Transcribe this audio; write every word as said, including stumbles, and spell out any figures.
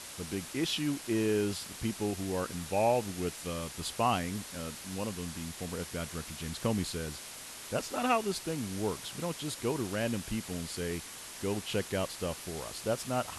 The big issue is the people who are involved with uh, the spying, uh, one of them being former F B I Director James Comey, says, that's not how this thing works. We don't just go to random people and say, go check out stuff for us. That's not